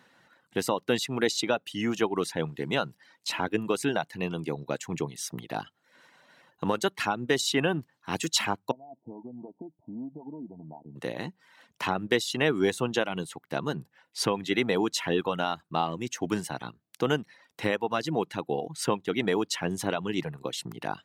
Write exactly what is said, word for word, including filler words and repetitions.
그래서 어떤 식물의 씨가 비유적으로 사용되면 작은 것을 나타내는 경우가 종종 있습니다. 먼저 담배 씨는 아주 작거나 적은 것을 비유적으로 이루는 말인데, 담배 씨의 외손자라는 속담은 성질이 매우 잘거나 마음이 좁은 사람 또는 대범하지 못하고 성격이 매우 잔 사람을 이루는 것입니다.